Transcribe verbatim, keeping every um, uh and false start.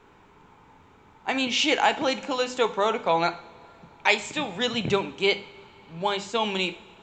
I mean, shit, I played Callisto Protocol, and I still really don't get why so many